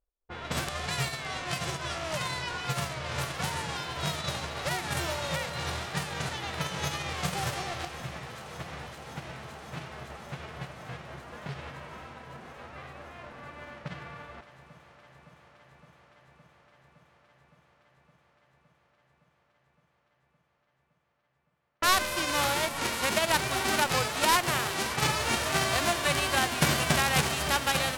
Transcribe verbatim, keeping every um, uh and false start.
Máximo éxito de la cultura boliviana. Hemos venido a disfrutar aquí, están bailando.